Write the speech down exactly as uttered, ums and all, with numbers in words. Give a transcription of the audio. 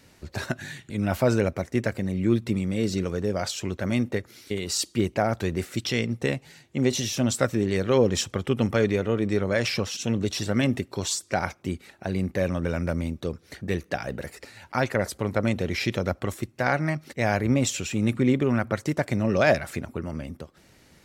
in una fase della partita che negli ultimi mesi lo vedeva assolutamente spietato ed efficiente. Invece ci sono stati degli errori, soprattutto un paio di errori di rovescio sono decisamente costati all'interno dell'andamento del tiebreak. Alcaraz prontamente è riuscito ad approfittarne e ha rimesso in equilibrio una partita che non lo era fino a quel momento.